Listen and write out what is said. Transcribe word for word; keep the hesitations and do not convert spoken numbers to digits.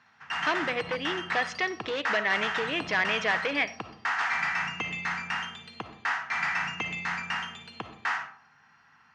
हम बेहतरीन custom cake बनाने के लिए जाने जाते हैं।